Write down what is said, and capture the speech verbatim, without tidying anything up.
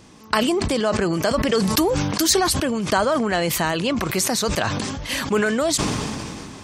¿Alguien te lo ha preguntado? Pero tú, ¿tú se lo has preguntado alguna vez a alguien? Porque esta es otra. Bueno, no es...